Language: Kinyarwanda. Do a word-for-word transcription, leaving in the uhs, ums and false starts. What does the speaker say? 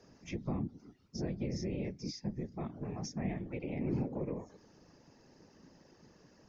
Juba zageze Addis Abeba mu masaha ya mbere ya nimugoroba